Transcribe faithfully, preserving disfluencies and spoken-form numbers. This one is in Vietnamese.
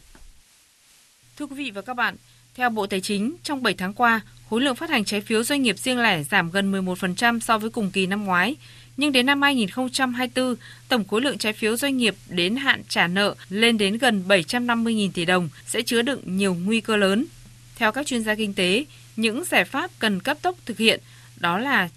Thưa quý vị và các bạn, theo Bộ Tài chính, trong bảy tháng qua, khối lượng phát hành trái phiếu doanh nghiệp riêng lẻ giảm gần mười một phần trăm so với cùng kỳ năm ngoái. Nhưng đến năm hai nghìn không trăm hai mươi tư, tổng khối lượng trái phiếu doanh nghiệp đến hạn trả nợ lên đến gần bảy trăm năm mươi nghìn tỷ đồng, sẽ chứa đựng nhiều nguy cơ lớn. Theo các chuyên gia kinh tế, những giải pháp cần cấp tốc thực hiện đó là